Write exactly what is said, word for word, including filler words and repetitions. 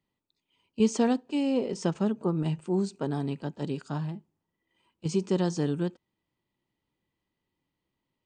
یہ سڑک کے سفر کو محفوظ بنانے کا طریقہ ہے۔ اسی طرح ضرورت